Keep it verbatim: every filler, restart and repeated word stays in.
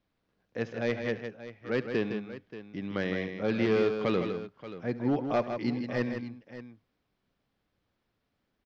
As I had written in my earlier column, I grew up in an